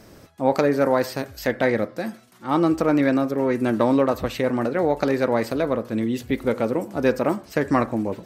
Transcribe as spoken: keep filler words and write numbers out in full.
Vocalizer voice set ಆಗಿರುತ್ತೆ. ಆ ನಂತರ ನೀವೇನಾದರೂ ಇದನ್ನ ಡೌನ್ಲೋಡ್ ಅಥವಾ ಶೇರ್ ಮಾಡಿದ್ರೆ ವೋಕಲೈಸರ್ ವಾಯ್ಸಲ್ಲೇ ಬರುತ್ತೆ. ನೀವು ಈ ಸ್ಪೀಕ್ ಬೇಕಾದರೂ ಅದೇ ಥರ ಸೆಟ್ ಮಾಡ್ಕೊಬೋದು.